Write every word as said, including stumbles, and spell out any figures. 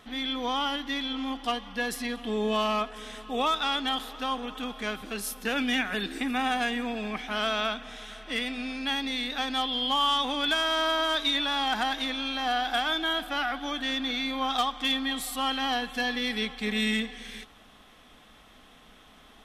بالواد المقدس طوى وأنا اخترتك فاستمع لما يوحى إنني أنا الله لا إله إلا أنا فاعبدني وأقم الصلاة لذكري